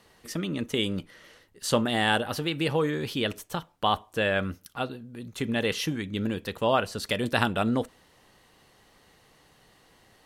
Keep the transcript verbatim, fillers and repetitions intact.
liksom ingenting som är, alltså vi, vi har ju helt tappat eh, alltså, typ när det är tjugo minuter kvar så ska det ju inte hända något